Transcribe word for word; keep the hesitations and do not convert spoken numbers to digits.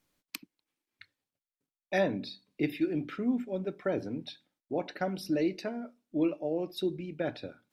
And if you improve on the present, what comes later will also be better.